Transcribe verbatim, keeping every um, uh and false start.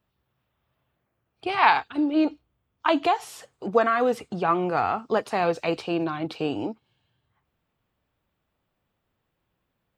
Yeah, I mean, I guess when I was younger, let's say I was eighteen, nineteen.